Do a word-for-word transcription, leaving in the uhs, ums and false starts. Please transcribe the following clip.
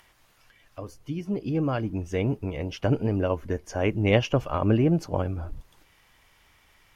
Aus diesen ehemaligen Senken entstanden im Laufe der Zeit nährstoffarme Lebensräume.